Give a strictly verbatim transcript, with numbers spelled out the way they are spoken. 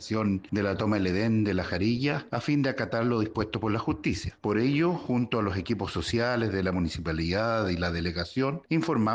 de la toma del Edén de La Jarilla a fin de acatar lo dispuesto por la justicia. Por ello, junto a los equipos sociales de la municipalidad y la delegación, informamos